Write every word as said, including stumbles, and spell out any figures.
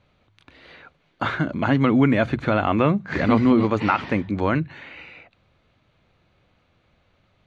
Manchmal urnervig für alle anderen, die einfach nur über was nachdenken wollen.